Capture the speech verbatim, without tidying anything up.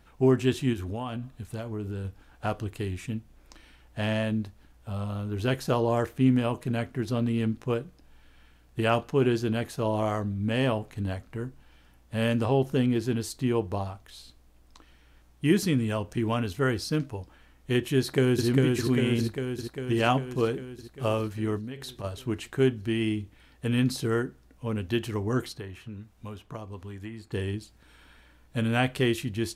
or just use one if that were the application. And uh, there's X L R female connectors on the input. The output is an X L R male connector, and the whole thing is in a steel box. Using the L P one is very simple. It just goes just in goes, between goes, goes, goes, the output goes, goes, goes, of your mix bus, which could be an insert on a digital workstation, most probably these days. And in that case, you just